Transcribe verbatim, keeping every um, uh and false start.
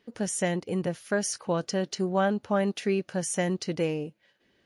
percent in the first quarter to one point three percent today.